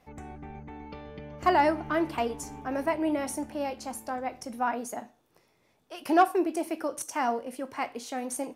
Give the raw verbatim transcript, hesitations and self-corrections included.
Hello, I'm Kate. I'm a veterinary nurse and P H S direct advisor. It can often be difficult to tell if your pet is showing symptoms